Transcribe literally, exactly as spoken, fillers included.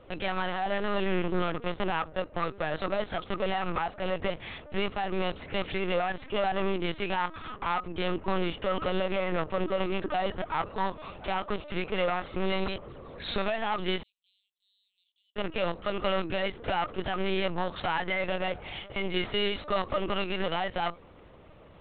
कि हमारे हर नोटिफिकेशन आप तक पहुँच पाए। सो गाइस सबसे पहले हम बात कर लेते हैं फ्री फायर मैक्स के फ्री रिवार्ड्स के बारे में। जैसे कि आप गेम को इंस्टॉल कर लोगे एंड ओपन करोगे तो गाइस आपको क्या कुछ फ्री के रिवार्ड्स मिलेंगे। सो गाइस आप जैसे करके ओपन करोगे गाइस तो आपके सामने ये बॉक्स आ जाएगा गाइस। एंड जैसे इसको ओपन करोगे तो गाइस आप